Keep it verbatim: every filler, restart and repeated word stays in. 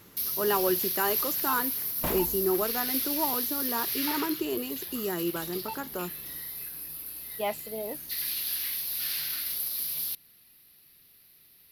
o la bolsita de costal, eh, si no guardarla en tu bolso la, y la mantienes y ahí vas a empacar todo. Yes, it is.